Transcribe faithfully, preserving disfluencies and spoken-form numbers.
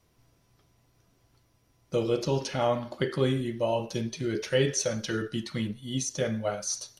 The little town quickly evolved into a trade center between east and west.